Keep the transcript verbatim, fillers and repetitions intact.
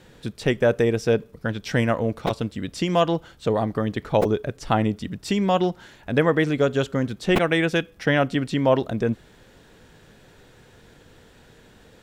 To take that data set, we're going to train our own custom G P T model. So I'm going to call it a tiny G P T model. And then we're basically just going to take our data set, train our G P T model, and then